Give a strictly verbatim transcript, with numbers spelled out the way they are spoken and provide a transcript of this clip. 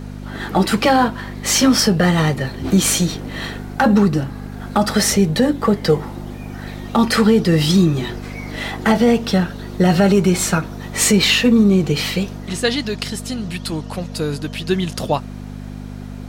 En tout cas, si on se balade ici, à Boudes, entre ces deux coteaux, entourés de vignes, avec la vallée des Saints, ces cheminées des fées. Il s'agit de Christine Buteau, conteuse depuis deux mille trois.